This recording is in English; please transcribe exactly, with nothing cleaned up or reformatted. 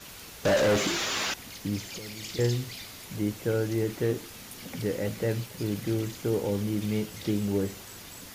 But as his condition deteriorated, the attempt to do so only made things worse.